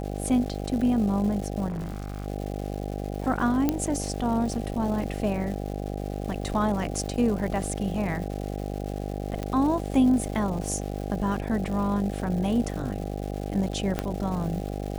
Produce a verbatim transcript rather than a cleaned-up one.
sent to be a moment's ornament. Her eyes as stars of twilight fair, like twilight's too her dusky hair, but all things else about her drawn from Maytime and the cheerful dawn.